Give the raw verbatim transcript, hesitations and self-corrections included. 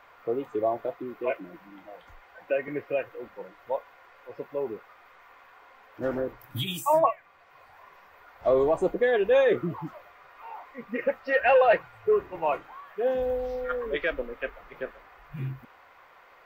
Politie, waarom gaat hij niet tegen mij? Kijk in de strijd ook voor. Wat was dat nodig? Murmur. Jeez. Oh, oh was dat verkeerde? Nee! Je hebt je ally doodgemaakt. Nee! Ik heb hem, ik heb hem, ik heb hem.